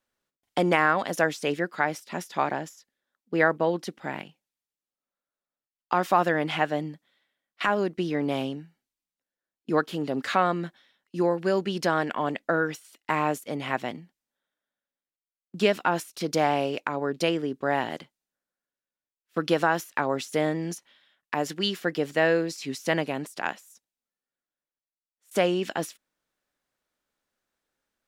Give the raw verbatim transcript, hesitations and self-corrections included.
And now, as our Savior Christ has taught us, we are bold to pray. Our Father in heaven, hallowed be your name. Your kingdom come, your will be done on earth as in heaven. Give us today our daily bread. Forgive us our sins, as we forgive those who sin against us. Save us